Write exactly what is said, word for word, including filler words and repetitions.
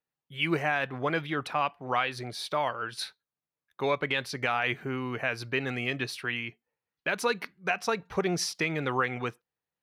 you had one of your top rising stars go up against a guy who has been in the industry. That's like that's like putting Sting in the ring with